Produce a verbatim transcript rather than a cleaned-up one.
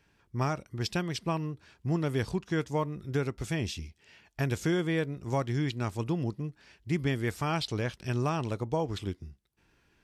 Maar bestemmingsplannen moeten weer goedkeurd worden door de provincie. En de voorwaarden waar de huizen naar voldoen moeten, die zijn weer vastgelegd in landelijke bouwbesluiten.